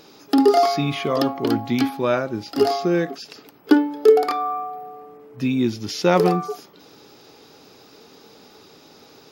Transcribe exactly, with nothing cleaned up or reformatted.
C sharp or D flat is the sixth, D is the seventh,